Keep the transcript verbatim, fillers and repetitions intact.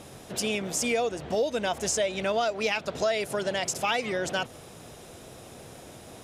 Team C E O that's bold enough to say, you know what, we have to play for the next five years, not